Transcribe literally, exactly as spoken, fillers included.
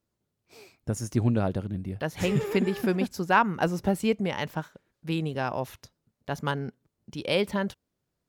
Das ist die Hundehalterin in dir. Das hängt, finde ich, für mich zusammen. Also es passiert mir einfach weniger oft, dass man die Eltern